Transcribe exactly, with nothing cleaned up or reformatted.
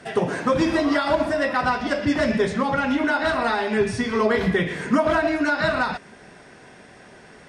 Lo dicen ya once de cada diez videntes. No habrá ni una guerra en el siglo veinte. No habrá ni una guerra.